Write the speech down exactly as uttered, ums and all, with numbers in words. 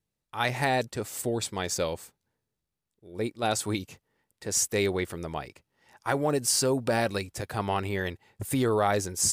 I had to force myself late last week to stay away from the mic. I wanted so badly to come on here and theorize and